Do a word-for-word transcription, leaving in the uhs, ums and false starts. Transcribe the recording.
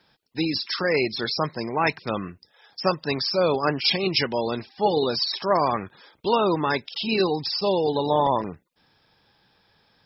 These trades are something like them, something so unchangeable and full as strong, blow my keeled soul along.